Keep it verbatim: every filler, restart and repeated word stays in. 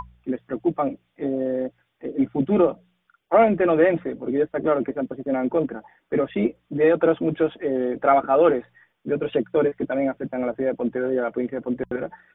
que les preocupan eh, el futuro, probablemente no de ENCE, porque ya está claro que se han posicionado en contra, pero sí de otros muchos eh, trabajadores de otros sectores que también afectan a la ciudad de Pontevedra y a la provincia de Pontevedra,